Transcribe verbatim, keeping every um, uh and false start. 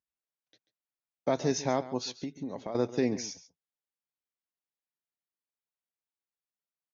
But his heart was speaking of other things.